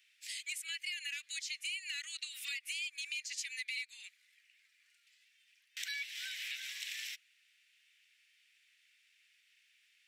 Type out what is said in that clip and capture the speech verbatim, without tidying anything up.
Несмотря на рабочий день, народу в воде не меньше, чем на берегу.